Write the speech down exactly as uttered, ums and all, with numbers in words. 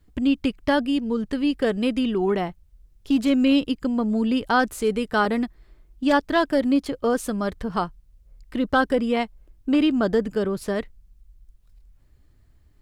अपनी टिकटा गी मुलतवी करने दी लोड़ ऐ की जे में इक ममूली हादसे दे कारण यात्रा करने च असमर्थ हा। कृपा करियै मेरी मदद करो, सर।